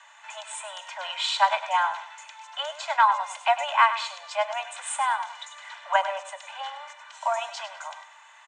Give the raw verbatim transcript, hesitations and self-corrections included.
P C till you shut it down. Each and almost every action generates a sound, whether it's a ping or a jingle.